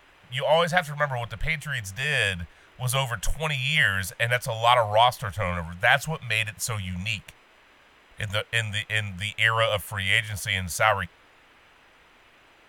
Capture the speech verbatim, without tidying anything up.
you always have to remember what the Patriots did was over twenty years, and that's a lot of roster turnover. That's what made it so unique in the in the in the era of free agency and salary.